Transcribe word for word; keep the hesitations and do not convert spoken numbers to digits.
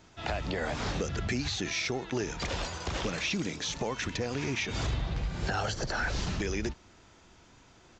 Pat Garrett. But the peace is short-lived when a shooting sparks retaliation. Now is the time. Billy the